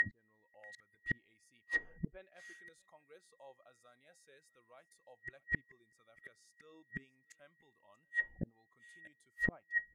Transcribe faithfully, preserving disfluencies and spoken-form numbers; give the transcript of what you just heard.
General of the P A C. The Pan-Africanist Congress of Azania says the rights of black people in South Africa are still being trampled on and will continue to fight